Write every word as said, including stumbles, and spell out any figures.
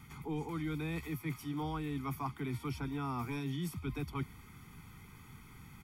aux, aux Lyonnais. Effectivement, et il va falloir que les Sochaliens réagissent, peut-être